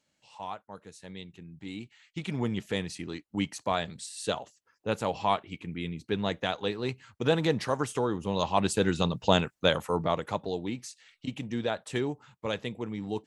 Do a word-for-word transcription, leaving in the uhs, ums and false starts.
hot Marcus Semien can be. He can win you fantasy le- weeks by himself. That's how hot he can be, and he's been like that lately. But then again, Trevor Story was one of the hottest hitters on the planet there for about a couple of weeks. He can do that too. But I think when we look